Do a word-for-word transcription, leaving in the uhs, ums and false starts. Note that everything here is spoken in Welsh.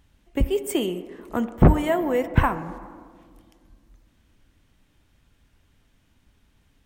Be gei ti, ond pwy a ŵyr pam?